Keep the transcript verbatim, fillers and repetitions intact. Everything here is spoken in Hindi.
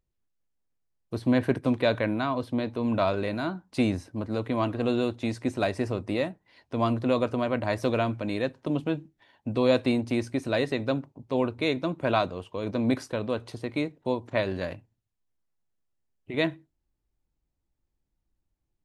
उसमें फिर तुम क्या करना, उसमें तुम डाल देना चीज़, मतलब कि मान के चलो जो चीज़ की स्लाइसेस होती है, तो मान के चलो अगर तुम्हारे पास ढाई सौ ग्राम पनीर है तो तुम उसमें दो या तीन चीज़ की स्लाइस एकदम तोड़ के एकदम फैला दो, उसको एकदम मिक्स कर दो अच्छे से कि वो फैल जाए। ठीक है।